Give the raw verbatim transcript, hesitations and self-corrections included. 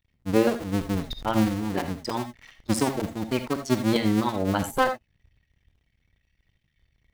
de Vilnius. Par un million d'habitants qui sont confrontés quotidiennement au massacre